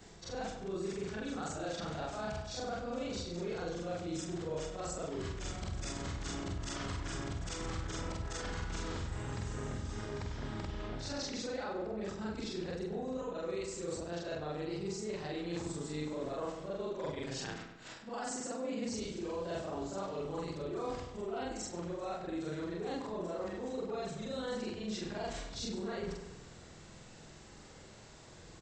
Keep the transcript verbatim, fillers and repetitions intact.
بازی همین مسئله چند دفعه شبکه‌های اجتماعی از جمله فیسبوک را بسته بود. شش کشور اروپا می‌خواهند که شرکت گوگل را برای سیاستش در مورد حفظ حریم خصوصی کاربران به دادگاه بکشند. مؤسسه‌های حفظ اطلاعات در فرانسه، آلمان، ایتالیا، هلند، اسپانیا و بریتانیا می‌گویند کاربران گوگل باید بدانند که این شرکت چگونه